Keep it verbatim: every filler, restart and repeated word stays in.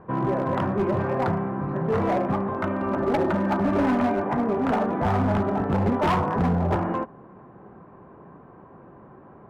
Giờ làm gì đó phải đâu, sao chưa về hết. Lớn tập cái năng này, ăn những loại đó nên là cũng có khả năng